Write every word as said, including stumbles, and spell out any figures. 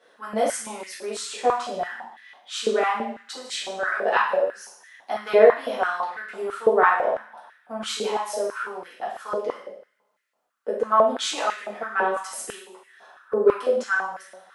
When this news reached Troutina, she ran to the Chamber of Echoes, and there beheld her beautiful rival, whom she had so cruelly afflicted. But the moment she opened her mouth to speak, her wicked tongue was